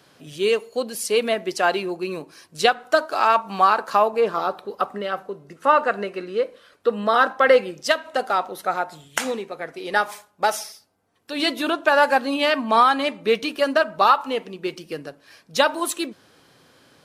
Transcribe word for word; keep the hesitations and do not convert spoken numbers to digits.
ये खुद से मैं बेचारी हो गई हूं। जब तक आप मार खाओगे हाथ को अपने आप को दिफा करने के लिए तो मार पड़ेगी, जब तक आप उसका हाथ यूं नहीं पकड़ती। इनफ, बस। तो ये जरूरत पैदा करनी है माँ ने बेटी के अंदर, बाप ने अपनी बेटी के अंदर। जब उसकी